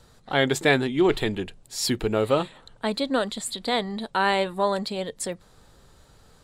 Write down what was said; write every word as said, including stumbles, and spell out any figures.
I understand that you attended Supernova. I did not just attend, I volunteered at Supernova.